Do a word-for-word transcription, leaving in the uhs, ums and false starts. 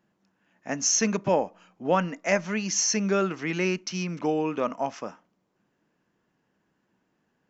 And Singapore won every single relay team gold on offer.